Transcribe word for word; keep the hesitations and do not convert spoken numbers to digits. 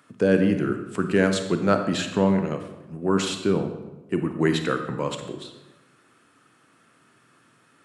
That either, for gas would not be strong enough, and worse still, it would waste our combustibles.